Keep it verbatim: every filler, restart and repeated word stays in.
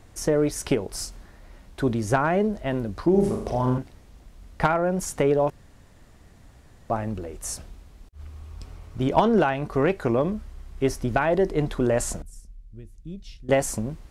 necessary skills to design and improve upon current state of turbine blades. The online curriculum is divided into lessons, with each lesson